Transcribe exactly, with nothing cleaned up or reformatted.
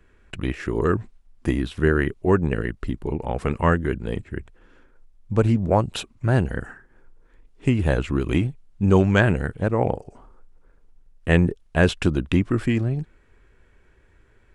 To be sure, these very ordinary people often are good-natured, but he wants manner. He has really no manner at all. And as to the deeper feeling,